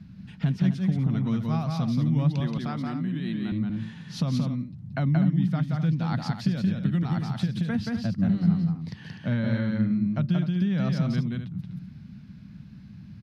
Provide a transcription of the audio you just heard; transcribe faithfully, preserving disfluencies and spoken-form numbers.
Hans ekskone, han er gået fra, som nu også lever sammen med en ny en, som, som er muligvis faktisk den, der accepterer det, begynder at acceptere det bedst, at man er sammen. Og det, det er også sådan lidt